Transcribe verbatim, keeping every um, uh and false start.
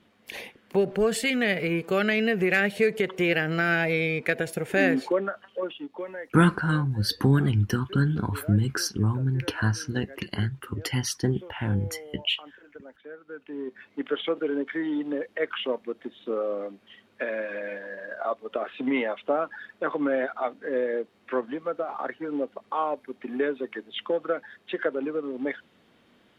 Πώς είναι, η εικόνα είναι δυράχιο και τύρανα, οι καταστροφές? Bruckner was born in Dublin of mixed Roman Catholic and Protestant parentage. Να ξέρετε ότι οι περισσότεροι νεκροί είναι έξω από, τις, ε, από τα σημεία αυτά. Έχουμε ε, προβλήματα αρχίζοντας από τη Λέζα και τη Σκόντρα και καταλήγοντας μέχρι